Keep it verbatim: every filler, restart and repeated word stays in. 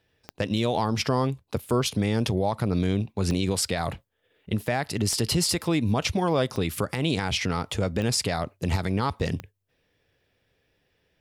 that Neil Armstrong, the first man to walk on the moon, was an Eagle Scout. In fact, it is statistically much more likely for any astronaut to have been a Scout than having not been.